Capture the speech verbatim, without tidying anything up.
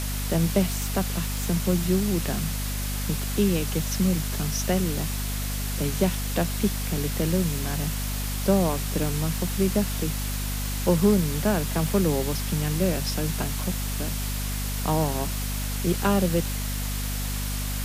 Den bästa platsen på jorden, mitt eget smultronställe, där hjärtat tickar lite lugnare, dagdrömmar får flyga fritt och hundar kan få lov att springa lösa utan koppel. Ja, i arvet